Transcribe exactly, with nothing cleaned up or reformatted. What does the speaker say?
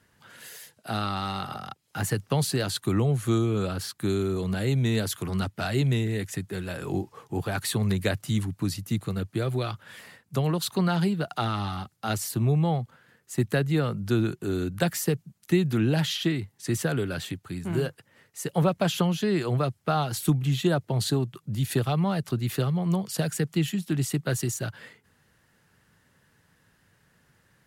à, à cette pensée, à ce que l'on veut, à ce qu'on a aimé, à ce que l'on n'a pas aimé, et cetera, aux, aux réactions négatives ou positives qu'on a pu avoir. Donc, lorsqu'on arrive à, à ce moment, c'est-à-dire de, euh, d'accepter de lâcher, c'est ça le lâcher-prise. Mmh. De, c'est, on ne va pas changer, on ne va pas s'obliger à penser différemment, à être différemment. Non, c'est accepter juste de laisser passer ça.